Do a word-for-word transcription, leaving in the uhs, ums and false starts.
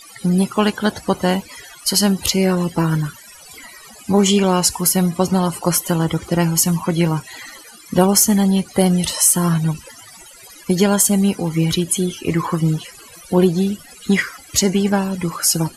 Několik let poté, co jsem přijala Pána. Boží lásku jsem poznala v kostele, do kterého jsem chodila. Dalo se na ně téměř sáhnout. Viděla jsem ji u věřících i duchovních, u lidí, v nich přebývá Duch Svatý.